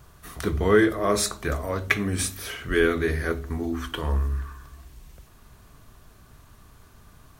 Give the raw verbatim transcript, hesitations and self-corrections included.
The boy asked the alchemist where they had moved on.